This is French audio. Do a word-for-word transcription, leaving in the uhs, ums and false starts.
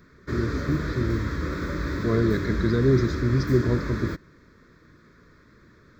Le foot, euh, ouais, il y a quelques années, je suis juste les grandes compétitions.